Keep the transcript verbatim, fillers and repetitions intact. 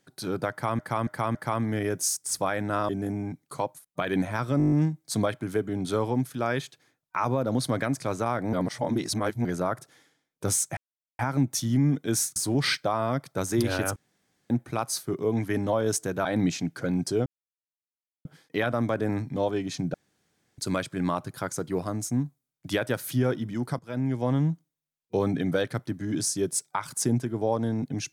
Da kam, kam, kam, kamen mir jetzt zwei Namen in den Kopf. Bei den Herren, zum Beispiel Webün Sörum vielleicht. Aber da muss man ganz klar sagen, wir haben schon mal gesagt, das Herrenteam ist so stark, da sehe ich ja, jetzt keinen Platz für irgendwen Neues, der da einmischen könnte. Eher dann bei den norwegischen Damen, zum Beispiel Marte Kraxat Johansen. Die hat ja vier I B U-Cup-Rennen gewonnen und im Weltcup-Debüt ist sie jetzt achtzehnte geworden im Spiel.